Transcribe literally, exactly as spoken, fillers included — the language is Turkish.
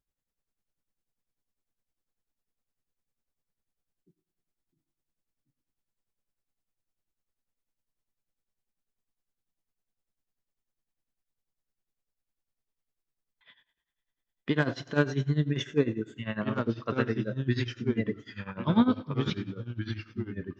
Birazcık daha zihnini meşgul ediyorsun yani anladığım Birazcık daha kadarıyla zihnini müzik meşgul dinleyerek. ediyorsun yani Ama anladığım müzik kadarıyla müzik dinleyerek.